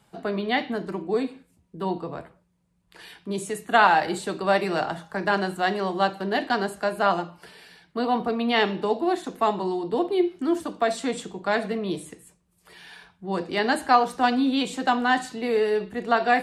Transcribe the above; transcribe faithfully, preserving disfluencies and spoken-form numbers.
поменять на другой договор. Мне сестра еще говорила, когда она звонила в Латвэнерго, она сказала: мы вам поменяем договор, чтобы вам было удобнее, ну, чтобы по счетчику каждый месяц. Вот, и она сказала, что они ей еще там начали предлагать